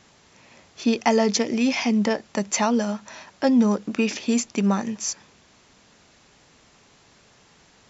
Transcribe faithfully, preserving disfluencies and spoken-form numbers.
he allegedly handed the teller A note with his demands